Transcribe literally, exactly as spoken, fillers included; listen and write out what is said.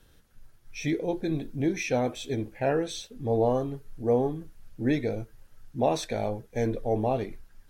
She opened new shops in Paris, Milan, Rome, Riga, Moscow and Almaty.